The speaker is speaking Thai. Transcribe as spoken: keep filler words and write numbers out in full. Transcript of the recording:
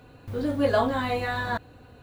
รู้สึกผิดแล้วไงอ่ะ